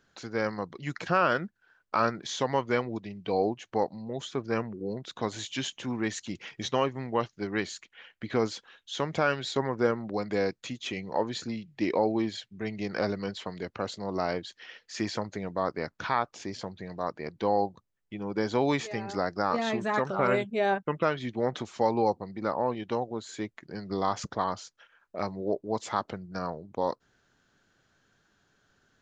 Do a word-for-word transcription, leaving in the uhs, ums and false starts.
to them. You can, and some of them would indulge, but most of them won't because it's just too risky. It's not even worth the risk because sometimes some of them, when they're teaching, obviously they always bring in elements from their personal lives, say something about their cat, say something about their dog. You know, there's always things Yeah. like that. Yeah, So sometimes, exactly. Yeah. sometimes you'd want to follow up and be like, "Oh, your dog was sick in the last class. Um, what what's happened now?" But